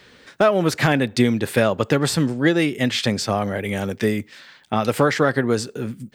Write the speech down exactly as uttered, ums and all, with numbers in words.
that one was kind of doomed to fail, but there was some really interesting songwriting on it. The uh, the first record was